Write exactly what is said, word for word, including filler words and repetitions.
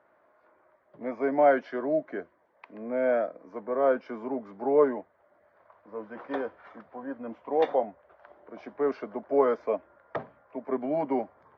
не займаючи руки, не забираючи з рук зброю, завдяки відповідним стропам, причепивши до пояса ту приблуду,